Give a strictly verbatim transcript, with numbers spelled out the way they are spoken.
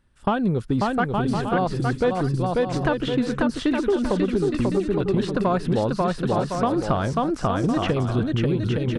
Finding of these factors in the bedroom establishes a considerable probability which the device was sometimes in the chambers of the chamber.